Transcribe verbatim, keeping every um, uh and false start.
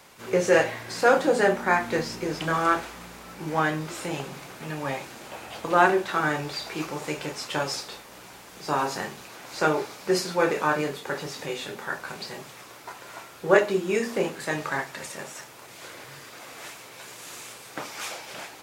is that Soto Zen practice is not one thing, in a way. A lot of times people think it's just Zazen. So this is where the audience participation part comes in. What do you think Zen practice is?